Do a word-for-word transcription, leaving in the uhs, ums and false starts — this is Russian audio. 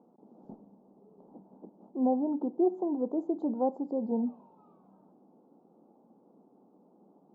новинки песен две тысячи двадцать один